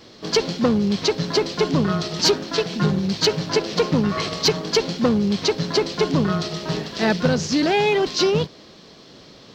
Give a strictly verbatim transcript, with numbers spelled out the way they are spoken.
Chick boom, chick chick chick boom, chick chick boom, chick chick chick boom, chick chick boom, chick chick chick boom. É brasileiro, chick.